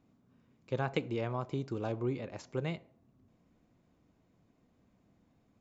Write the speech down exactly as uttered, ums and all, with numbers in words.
Can I Take The M R T to Library At Esplanade